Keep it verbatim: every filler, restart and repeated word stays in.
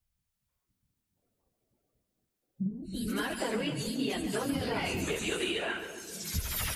Marta Ruiz y Antonio Ray. Mediodía.